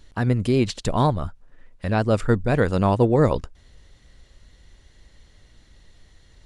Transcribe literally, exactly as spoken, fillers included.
I'm engaged to Alma, and I love her better than all the world.